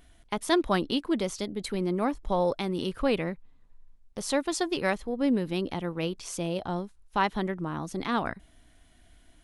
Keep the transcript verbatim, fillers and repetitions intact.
At some point equidistant between the North Pole and the equator, the surface of the Earth will be moving at a rate, say, of five hundred miles an hour.